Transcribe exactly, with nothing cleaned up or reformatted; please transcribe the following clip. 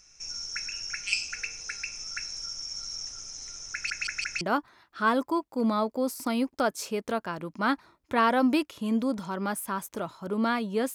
हालको कुमाऊँको संयुक्त क्षेत्रका रूपमा प्रारम्भिक हिन्दू धर्मशास्त्रहरूमा यस